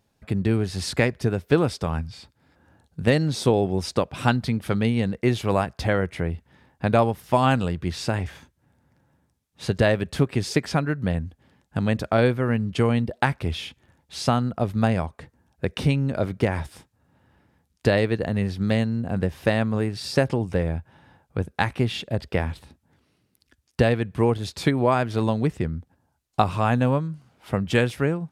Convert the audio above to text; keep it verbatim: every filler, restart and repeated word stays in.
I can do is escape to the Philistines. Then Saul will stop hunting for me in Israelite territory, and I will finally be safe." So David took his six hundred men and went over and joined Achish, son of Maoch, the king of Gath. David and his men and their families settled there with Achish at Gath. David brought his two wives along with him, Ahinoam from Jezreel